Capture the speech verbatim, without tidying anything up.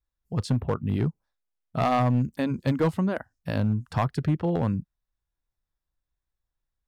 what's important to you, um, and, and go from there and talk to people and